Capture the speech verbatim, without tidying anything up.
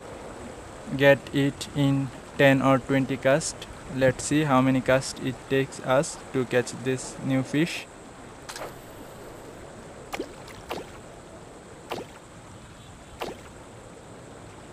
get it in ten or twenty casts. Let's see how many casts it takes us to catch this new fish.